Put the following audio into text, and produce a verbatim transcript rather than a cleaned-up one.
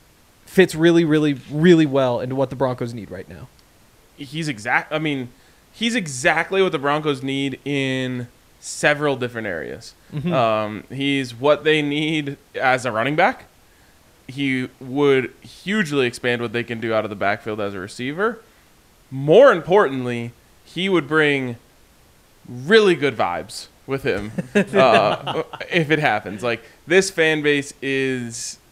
fits really, really, really well into what the Broncos need right now. He's exact. I mean, he's exactly what the Broncos need in several different areas. Mm-hmm. Um, he's what they need as a running back. He would hugely expand what they can do out of the backfield as a receiver. More importantly, he would bring really good vibes with him uh, if it happens. Like, this fan base is